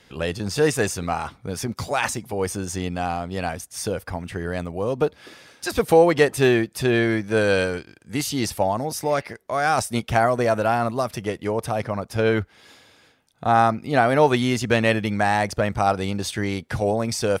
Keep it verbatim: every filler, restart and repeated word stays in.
Legends. Jeez, there's some uh, there's some classic voices in uh, you know surf commentary around the world. But just before we get to to the this year's finals, like I asked Nick Carroll the other day, and I'd love to get your take on it too. Um, you know, in all the years you've been editing mags, been part of the industry, calling surf